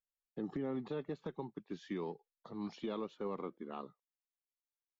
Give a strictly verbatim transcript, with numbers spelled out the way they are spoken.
En finalitzar aquesta competició anuncià la seva retirada.